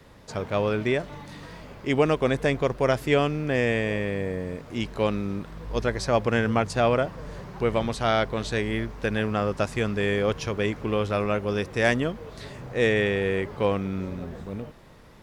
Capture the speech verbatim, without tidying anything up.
Al cabo del día. Y bueno, con esta incorporación eh, y con otra que se va a poner en marcha ahora, pues vamos a conseguir tener una dotación de ocho vehículos a lo largo de este año, eh, con, bueno,